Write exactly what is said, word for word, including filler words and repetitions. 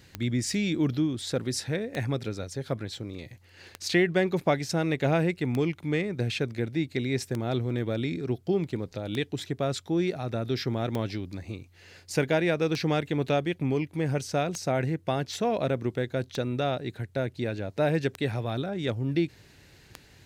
BBC Urdu service है, अहमद रजा से खबरें सुनिए। स्टेट बैंक ऑफ पाकिस्तान ने कहा है कि मुल्क में दहशतगर्दी के लिए इस्तेमाल होने वाली रुकूम के मुतालिक उसके पास कोई आदाद शुमार मौजूद नहीं। सरकारी आदाद शुमार के मुताबिक मुल्क में हर साल साढ़े पाँच सौ अरब रुपए का चंदा इकट्ठा किया जाता है, जबकि हवाला या हुंडी